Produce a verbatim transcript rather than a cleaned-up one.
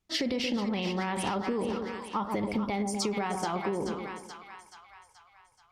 Traditional name Ras Al Ghul, often condensed to Ras Al Ghul.